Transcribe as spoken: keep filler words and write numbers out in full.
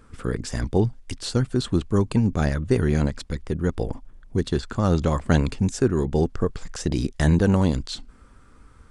For example, its surface was broken by a very unexpected ripple, which has caused our friend considerable perplexity and annoyance.